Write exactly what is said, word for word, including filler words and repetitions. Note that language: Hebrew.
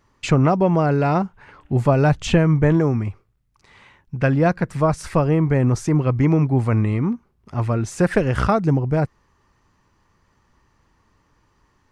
שונה במעלה ובעלת שם בינלאומי. דליה כתבה ספרים בנושאים רבים ומגוונים, אבל ספר אחד למרבה